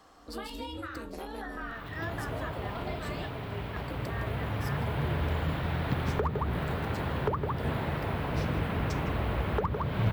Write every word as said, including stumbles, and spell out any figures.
ไม่ได้ถามชื่อค่ะก็ตามหลักแล้วได้ไหม